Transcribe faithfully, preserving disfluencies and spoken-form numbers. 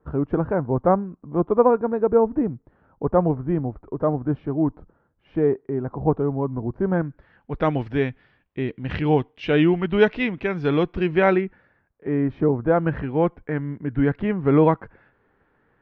אחריות שלכם, ואותם, ואותו דבר גם לגבי עובדים. אותם עובדים, אותם עובדי שירות שלקוחות היו מאוד מרוצים מהם, אותם עובדי אה, מחירות שהיו מדויקים, כן? זה לא טריוויאלי אה, שעובדי המחירות הם מדויקים ולא רק